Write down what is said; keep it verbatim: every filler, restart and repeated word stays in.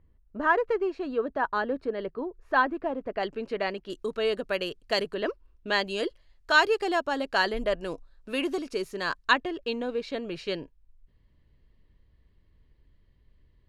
భారతదేశ యువత ఆలోచనలకు సాధికారత కల్పించడానికి ఉపయోగపడే కరికులం, మాన్యువల్, కార్యకలాపాల కాలెండర్ను విడుదల చేసిన అటల్ ఇన్నోవేషన్ మిషన్.